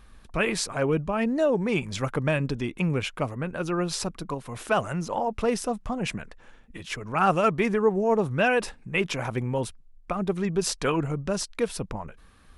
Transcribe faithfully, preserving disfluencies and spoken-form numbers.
place I would by no means recommend to the English government as a receptacle for felons or place of punishment. It should rather be the reward of merit, nature having most bountifully bestowed her best gifts upon it.